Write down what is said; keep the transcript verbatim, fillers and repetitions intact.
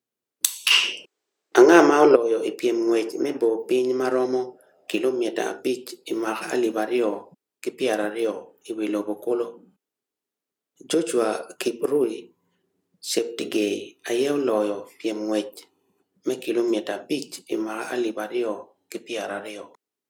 Ang'a ma oloyo i piem ng'wec me bor piny maromo kilomita abic i mwaka alip aryo ki pyeraryo i wi lobo kulo? Joshua Kiprui Cheptegei aye oloyo piem ng'wec me kilomita abic i mwaka alip aryo ki pyeraryo.